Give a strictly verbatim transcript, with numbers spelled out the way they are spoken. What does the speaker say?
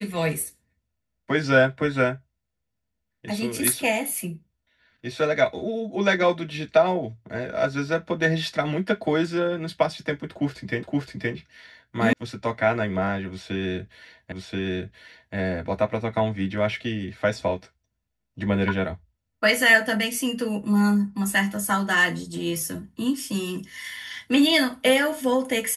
de voz. Pois é, pois é. A Isso, gente isso, esquece. isso é legal. O, o legal do digital, é, às vezes, é poder registrar muita coisa no espaço de tempo muito curto, entende? Curto, entende? Mas você tocar na imagem, você, você é, botar pra tocar um vídeo, eu acho que faz falta, de maneira geral. Pois é, eu também sinto uma, uma certa saudade disso. Enfim. Menino, eu vou ter que